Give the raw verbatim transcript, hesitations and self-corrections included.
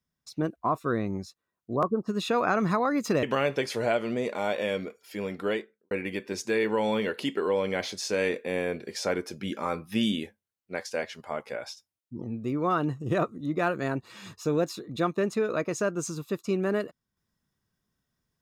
Investment Offerings. Welcome to the show, Adam. How are you today? Hey, Brian. Thanks for having me. I am feeling great, ready to get this day rolling, or keep it rolling, I should say, and excited to be on the Next Action podcast. The one. Yep, you got it, man. So let's jump into it. Like I said, this is a fifteen minute